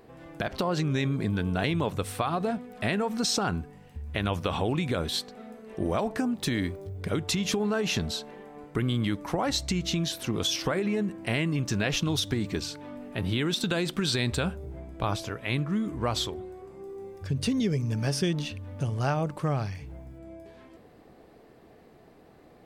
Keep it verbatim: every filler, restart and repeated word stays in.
baptizing them in the name of the Father and of the Son and of the Holy Ghost. Welcome to Go Teach All Nations, bringing you Christ teachings through Australian and international speakers. And here is today's presenter, Pastor Andrew Russell. Continuing the message, The Loud Cry.